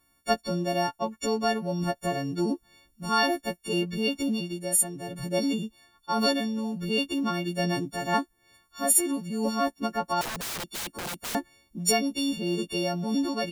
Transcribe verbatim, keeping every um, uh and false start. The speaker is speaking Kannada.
ಇಪ್ಪತ್ತೊಂದರ ಅಕ್ಟೋಬರ್ ಒಂಬತ್ತರಂದು ಭಾರತಕ್ಕೆ ಭೇಟಿ ನೀಡಿದ ಸಂದರ್ಭದಲ್ಲಿ ಅವರನ್ನು ಭೇಟಿ ಮಾಡಿದ ನಂತರ ಹಸಿರು ವ್ಯೂಹಾತ್ಮಕ ಪಾಲುದಾರಿಕೆ ಕುರಿತ ಜಂಟಿ ಹೇಳಿಕೆಯ ಮುಂದುವರಿಕೆ